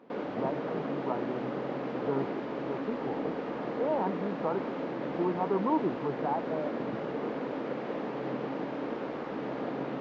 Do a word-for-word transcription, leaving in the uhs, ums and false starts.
that he's writing the, the sequel, and he started doing other movies. Was that uh,